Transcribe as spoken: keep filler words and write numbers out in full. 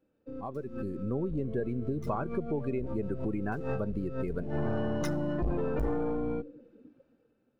அவருக்கு நோய் என்றறிந்து பார்க்க போகிறேன் என்று கூறினான் வந்தியத்தேவன்.